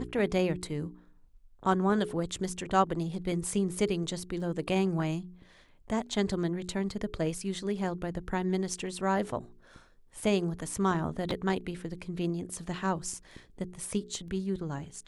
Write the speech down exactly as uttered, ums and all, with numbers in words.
After a day or two, on one of which Mister Daubeny had been seen sitting just below the gangway, that gentleman returned to the place usually held by the Prime Minister's rival, saying with a smile that it might be for the convenience of the House that the seat should be utilized.